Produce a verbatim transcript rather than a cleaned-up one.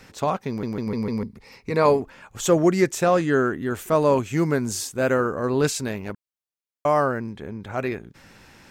talking. You know, so what do you tell your, your fellow humans that are, are listening about are and, and how do you...